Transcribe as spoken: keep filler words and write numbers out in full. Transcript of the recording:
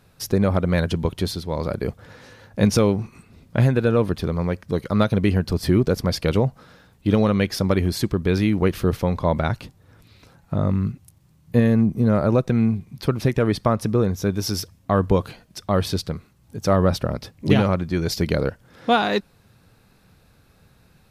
They know how to manage a book just as well as I do. And so I handed it over to them. I'm like, look, I'm not going to be here until two. That's my schedule. You don't want to make somebody who's super busy wait for a phone call back. Um, and, you know, I let them sort of take that responsibility and say, this is our book. It's our system. It's our restaurant. We yeah. know how to do this together. Well, it,